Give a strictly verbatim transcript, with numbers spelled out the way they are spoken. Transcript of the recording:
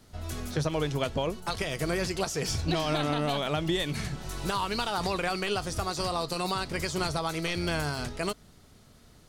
Això està molt ben jugat, Pol. El què? Que no hi hagi classes? No, no, no, no l'ambient. No, a mi m'agrada molt, realment, la Festa Major de l'Autònoma. Crec que és un esdeveniment que no